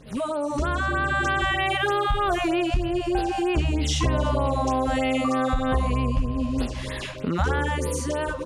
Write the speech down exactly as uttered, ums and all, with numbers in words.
The light only showing myself.